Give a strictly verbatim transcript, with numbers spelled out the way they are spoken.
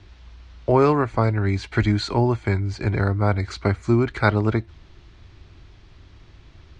Oil refineries produce olefins and aromatics by fluid catalytic